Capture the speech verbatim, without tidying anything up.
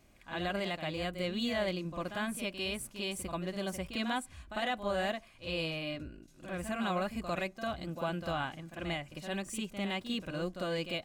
hablar de la calidad de vida, de la importancia que es que se completen los esquemas para poder eh, realizar un abordaje correcto en cuanto a enfermedades que ya no existen aquí, producto de que